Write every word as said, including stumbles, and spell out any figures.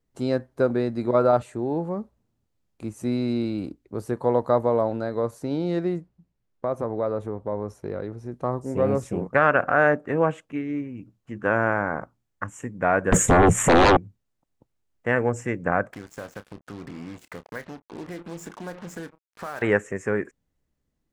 Tinha também de guarda-chuva, que se você colocava lá um negocinho, ele passava o guarda-chuva pra você. Aí você tava com o Sim, sim. guarda-chuva. Cara, é, eu acho que, que da a cidade assim, em si, tem alguma cidade que você acha futurística? Como é que, o que que você, como é que você faria assim, se eu